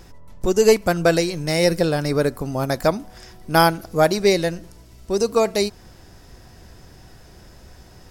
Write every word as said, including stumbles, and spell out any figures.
புதுகை பண்பலை நேயர்கள் அனைவருக்கும் வணக்கம். நான் வடிவேலன், புதுக்கோட்டை.